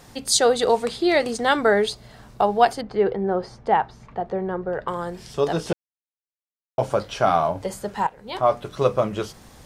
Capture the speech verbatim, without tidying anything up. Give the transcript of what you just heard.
it shows you over here these numbers of what to do in those steps that they're numbered on. So this is off a chow. This is the pattern, yeah. How to clip them just